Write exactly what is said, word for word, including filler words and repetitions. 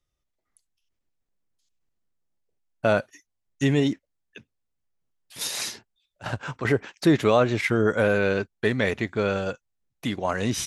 呃，因为不是最主要就是呃，北美这个地广人稀，